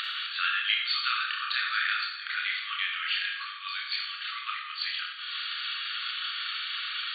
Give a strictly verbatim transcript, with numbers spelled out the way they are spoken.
Seine Lebensunterhalt konnte er bei ersten in Kalifornien durch Filmkompositionen für Hollywood sichern.